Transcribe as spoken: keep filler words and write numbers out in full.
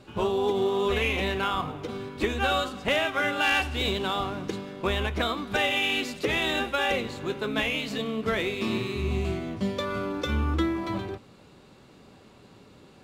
Holding on to those everlasting arms when I come face to face with amazing grace.